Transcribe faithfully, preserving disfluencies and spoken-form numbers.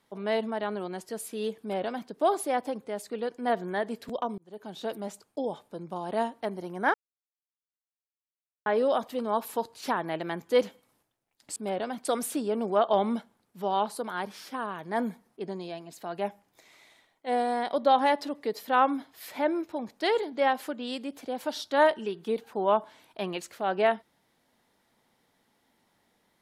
kommer Marianne Rones til å si mer om etterpå, så jeg tenkte jeg skulle nevne de to andre, kanskje mest åpenbare endringene. Det er jo at vi nå har fått kjerneelementer mer om et, som sier noe om hva som er kjernen i det nye engelskfaget. Eh, og da har jeg trukket fram fem punkter. Det er fordi de tre første ligger på engelskfaget.